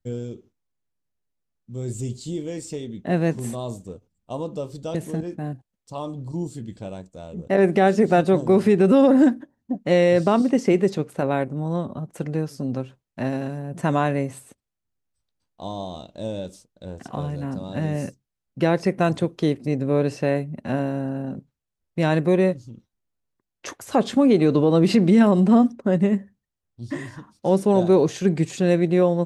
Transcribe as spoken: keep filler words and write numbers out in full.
e, böyle zeki ve şey bir Evet, kurnazdı. Ama Daffy Duck böyle kesinlikle. tam bir goofy bir karakterdi. Evet, gerçekten çok goofy'di, doğru. Ee, ben bir de şeyi de çok severdim, onu hatırlıyorsundur. Ee, Temel Reis. Aa, evet, evet, evet, evet, Aynen. Temel Ee, Reis. gerçekten çok keyifliydi böyle şey. Ee, yani böyle çok saçma geliyordu bana bir şey bir yandan. Hani o sonra Ya böyle aşırı güçlenebiliyor olması